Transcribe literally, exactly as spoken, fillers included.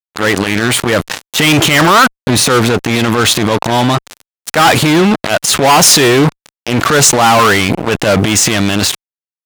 great leaders. We have Jane Kammerer, who serves at the University of Oklahoma, Scott Hume at SWOSU, and Chris Lowry with uh, B C M Ministries.